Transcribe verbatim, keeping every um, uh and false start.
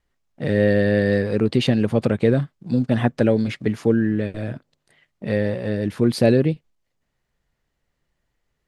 روتيشن لفترة كده، ممكن حتى لو مش بالفول، آه، آه، الفول سالري.